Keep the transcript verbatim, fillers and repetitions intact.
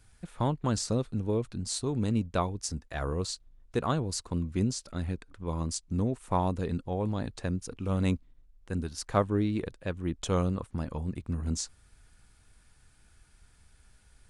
I found myself involved in so many doubts and errors that I was convinced I had advanced no farther in all my attempts at learning than the discovery at every turn of my own ignorance.